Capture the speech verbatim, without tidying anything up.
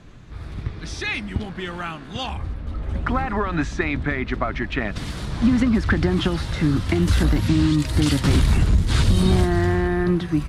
A shame you won't be around long. Glad we're on the same page about your chances. Using his credentials to enter the AIM database. And we